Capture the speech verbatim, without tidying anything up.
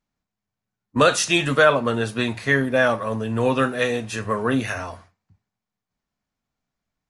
Much new development is being carried out on the northern edge of Mariehamn.